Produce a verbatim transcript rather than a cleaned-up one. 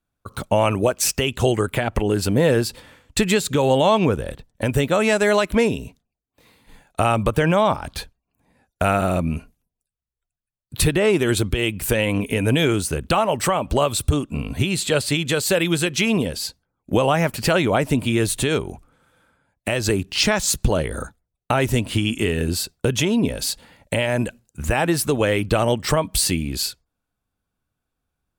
on what stakeholder capitalism is to just go along with it and think, oh, yeah, they're like me. Um, but they're not. Um, today, there's a big thing in the news that Donald Trump loves Putin. He's just he just said he was a genius. Well, I have to tell you, I think he is, too. As a chess player, I think he is a genius. And that is the way Donald Trump sees